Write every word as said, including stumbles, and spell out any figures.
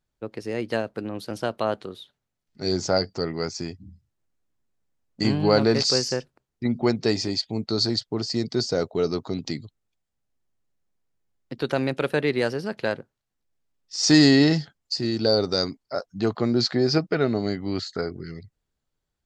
lo que sea, y ya, pues no usan zapatos. Exacto, algo así. Mm, Igual ok, el puede ser. cincuenta y seis punto seis por ciento está de acuerdo contigo. ¿Y tú también preferirías esa? Claro. Sí, sí, la verdad. ah, Yo conduzco y eso, pero no me gusta, güey.